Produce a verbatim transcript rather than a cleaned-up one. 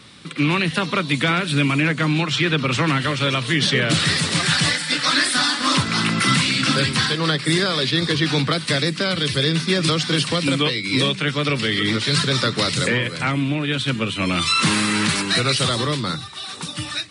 no han estat practicats, de manera que han mort siete persones a causa de l'asfíxia. Fent una crida a la gent que hagi comprat careta referència dos tres quatre Peggy. dos tres quatre Peggy. dos cents trenta-quatre, eh, molt bé. Han mort ja set persones. Això no serà broma.